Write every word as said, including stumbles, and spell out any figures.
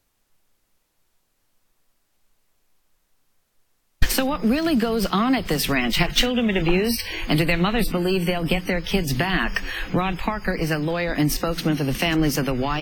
So what really goes on at this ranch? Have children been abused? And do their mothers believe they'll get their kids back? Rod Parker is a lawyer and spokesman for the families of the Y